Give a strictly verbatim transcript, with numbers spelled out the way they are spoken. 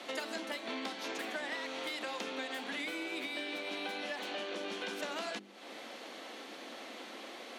Doesn't take much to crack it open and bleed.